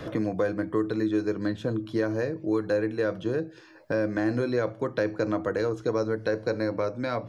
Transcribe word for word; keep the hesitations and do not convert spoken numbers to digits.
आपके मोबाइल में टोटली जो इधर मेंशन किया है वो डायरेक्टली आप जो है मैनुअली आपको टाइप करना पड़ेगा। उसके बाद में टाइप करने के बाद में आप